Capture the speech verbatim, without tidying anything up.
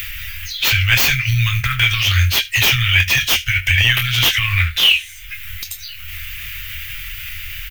Serveixen un mandat de dos anys i són elegits per períodes escalonats.